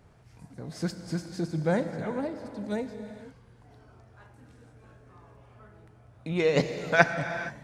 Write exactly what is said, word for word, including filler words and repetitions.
Sister, Sister, Sister Banks, all right, Sister Banks. Yeah.